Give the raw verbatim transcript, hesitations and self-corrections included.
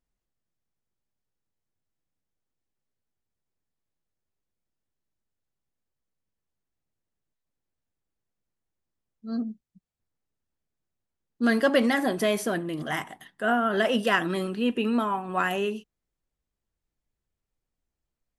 อืม มันก็เป็นน่าสนใจส่วนหนึ่งแหละก็แล้วอีกอย่างหนึ่งที่ปิ๊งมองไว้